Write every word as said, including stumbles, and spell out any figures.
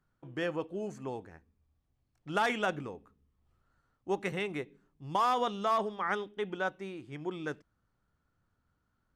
بے وقوف لوگ ہیں، لائی لگ لوگ، وہ کہیں گے ما واللہم عن قبلتہم التی